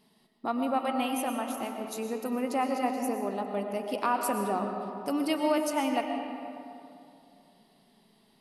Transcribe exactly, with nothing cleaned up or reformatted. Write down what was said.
Mummy papa नहीं समझते हैं कुछ चीज़ें, तो मुझे चाचा चाची से बोलना पड़ता है कि आप समझाओ, तो मुझे वो अच्छा नहीं लगता।